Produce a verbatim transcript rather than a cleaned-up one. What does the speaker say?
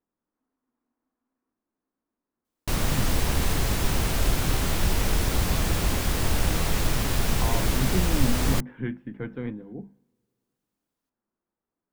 아, 무슨 음악을 들을지 결정했냐고?